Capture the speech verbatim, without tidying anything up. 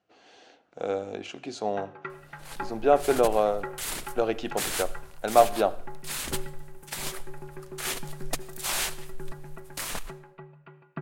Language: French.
Euh, et je trouve qu'ils sont, ils ont bien fait leur, euh, leur équipe en tout cas. Elle marche bien.